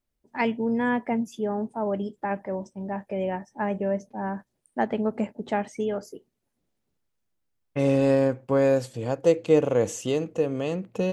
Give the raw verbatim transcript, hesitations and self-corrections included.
¿Alguna canción favorita que vos tengas que digas, ah, yo esta la tengo que escuchar sí o sí? Eh, pues fíjate que recientemente